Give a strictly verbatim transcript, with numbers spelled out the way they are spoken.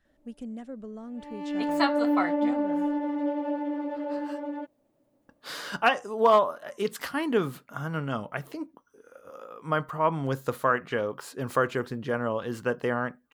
We can never belong to each other. Except the fart joke. I well, it's kind of, I don't know. I think uh, my problem with the fart jokes and fart jokes in general is that they aren't